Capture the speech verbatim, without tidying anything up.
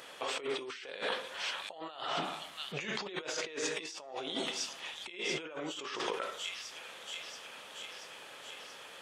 feuilleté au chèvre. On a du poulet basquez et sans riz et de la mousse au chocolat.